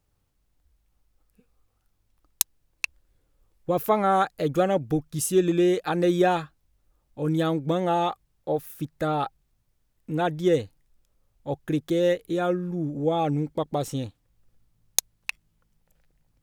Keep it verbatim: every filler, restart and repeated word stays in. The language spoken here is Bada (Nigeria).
Wafanga ejuana bokisi lele aneya oniangbanga ofita ngadie okrike yalu wa nukpakpasien.